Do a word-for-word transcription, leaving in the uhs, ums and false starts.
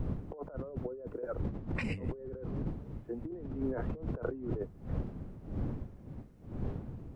O sea, no lo podía creer. No podía creer. Sentí una indignación terrible.